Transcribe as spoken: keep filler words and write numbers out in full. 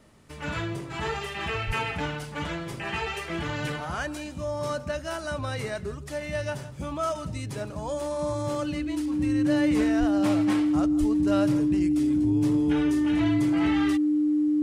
anigoo dagaalamaya dhulkayaga xuma u diidan oo libin ku diriraya aku daad dhigigo